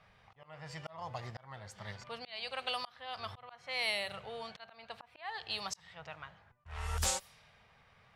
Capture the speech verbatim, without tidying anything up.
Yo necesito algo para quitarme el estrés. Pues mira, yo creo que lo mejor va a ser un tratamiento facial y un masaje geotermal.